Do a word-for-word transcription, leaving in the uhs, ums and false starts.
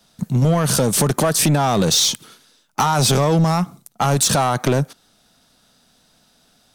morgen voor de kwartfinales A S Roma uitschakelen.